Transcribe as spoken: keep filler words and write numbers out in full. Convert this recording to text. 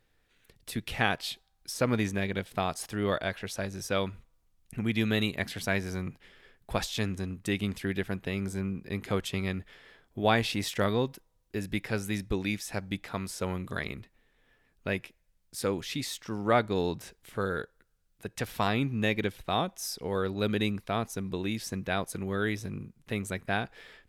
to catch some of these negative thoughts through our exercises. So we do many exercises and questions and digging through different things in, in coaching. And why she struggled is because these beliefs have become so ingrained. Like, so she struggled for the, to find negative thoughts or limiting thoughts and beliefs and doubts and worries and things like that,